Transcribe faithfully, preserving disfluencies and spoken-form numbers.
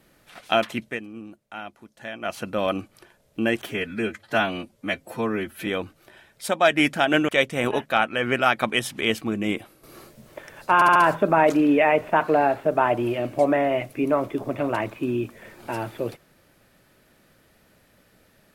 ที่เป็นอาผู้แทนราษฎรในเขตเลือกตั้งแมคควอรีฟิลด์สบายดีท่านอนุใจแทนโอกาสและเวลากับ เอส บี เอส มื้อนี้อ่าสบายดีไอ้ซักละสบายดีพ่อแม่พี่น้องทุกคนทั้งหลายที่อ่า